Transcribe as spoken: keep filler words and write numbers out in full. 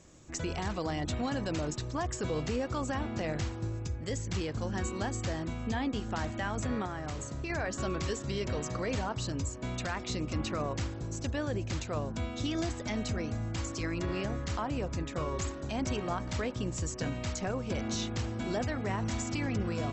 The Avalanche, one of the most flexible vehicles out there. This vehicle has less than ninety-five thousand miles. Here are some of this vehicle's great options: traction control, stability control, keyless entry, steering wheel audio controls, anti-lock braking system, tow hitch, leather-wrapped steering wheel,